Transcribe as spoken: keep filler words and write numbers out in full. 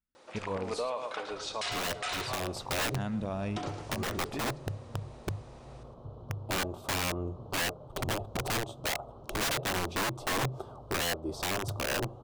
It was off because it's on square. And I unplugged it. And from the potential G T, we have the sound square.